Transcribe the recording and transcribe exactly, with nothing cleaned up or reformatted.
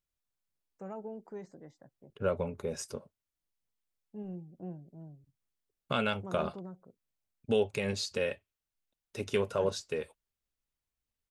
ドラゴンクエストでしたっけ？ドラゴンクエスト。うんうんうん。まあなんまあなんか、となく。冒険して、敵を倒はい。して、